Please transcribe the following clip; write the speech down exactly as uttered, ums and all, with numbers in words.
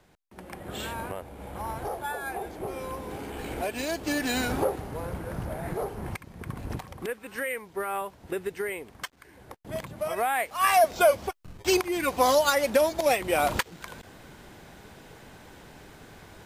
Come on. Live the dream, bro. Live the dream. All right. I am so fucking beautiful, I don't blame ya.